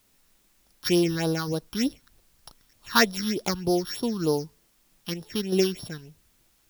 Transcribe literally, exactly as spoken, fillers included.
K. Lalawati, Haji Ambo Sulo, and Finlayson.